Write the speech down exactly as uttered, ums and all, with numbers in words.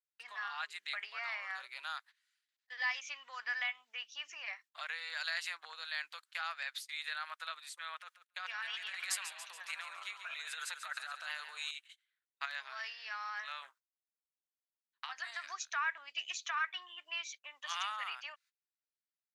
आज ही बढ़िया है यार करके ना। लाइस इन बॉर्डरलैंड देखी थी है? अरे लाइस इन बॉर्डरलैंड तो क्या वेब सीरीज है ना, मतलब जिसमें मतलब क्या तरीके से मौत होती है ना उनकी, लेजर से कट जाता है कोई। वही यार मतलब मतलब जब वो स्टार्ट हुई थी, स्टार्टिंग ही इतनी इंटरेस्टिंग करी थी।